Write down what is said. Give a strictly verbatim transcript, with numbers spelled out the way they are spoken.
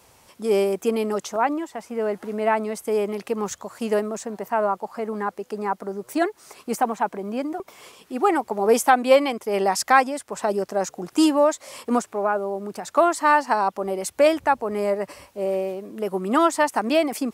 Eh, tienen ocho años, ha sido el primer año este en el que hemos cogido, hemos empezado a coger una pequeña producción y estamos aprendiendo. Y bueno, como veis también entre las calles pues hay otros cultivos, hemos probado muchas cosas, a poner espelta, a poner eh, leguminosas también, en fin,